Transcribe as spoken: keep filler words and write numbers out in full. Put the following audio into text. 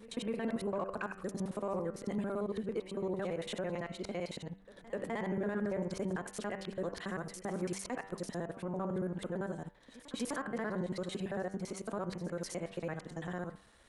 But then, remembering the thing that Sophie felt how to send respect to her from one room to another, she sat down until she heard Missus Thornton go safely out of the house.